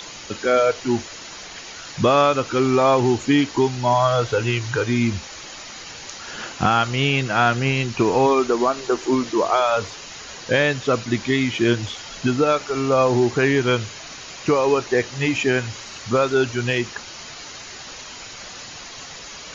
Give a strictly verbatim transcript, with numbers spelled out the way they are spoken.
wabarakatuh. Barakallahu fikum ma salim kareem. Ameen, Ameen to all the wonderful du'as and supplications. Jazakallahu khairan to our technician, Brother Junaid.